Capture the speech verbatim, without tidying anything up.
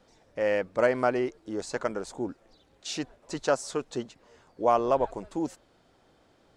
ee primary iyo secondary school teacher shortage waa laba kun